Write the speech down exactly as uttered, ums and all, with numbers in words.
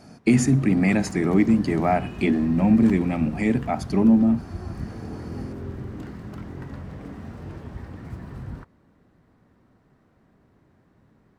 Es el primer asteroide en llevar el nombre de una mujer astrónoma.